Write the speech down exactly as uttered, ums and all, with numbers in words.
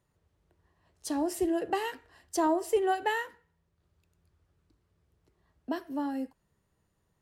Cháu xin lỗi bác, cháu xin lỗi bác. Bác voi